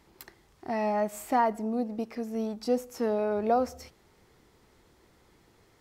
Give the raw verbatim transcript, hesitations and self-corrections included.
uh, sad mood because he just uh, lost